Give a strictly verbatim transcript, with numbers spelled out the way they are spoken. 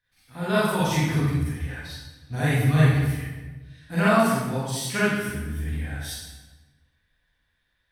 I love watching cooking videos, made make a few, and often watch straight food videos.